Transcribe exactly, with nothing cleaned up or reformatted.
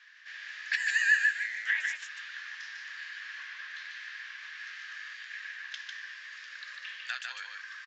Na toll.